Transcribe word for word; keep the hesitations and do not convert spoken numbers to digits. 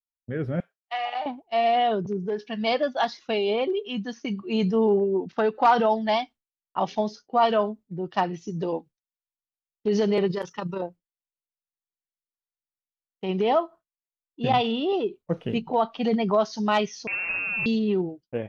Mesmo, é? É, é, o dos dois primeiros, acho que foi ele e do, seg- e do foi o Cuarón, né? Alfonso Cuarón, do Cálice do Prisioneiro de Azkaban, entendeu? E Sim. aí Ok. ficou aquele negócio mais sombrio, É.